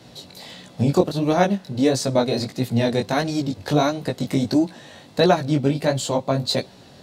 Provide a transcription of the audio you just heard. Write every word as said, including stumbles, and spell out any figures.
Mengikut pertuduhan, dia sebagai eksekutif niaga tani di Klang ketika itu telah diberikan suapan cek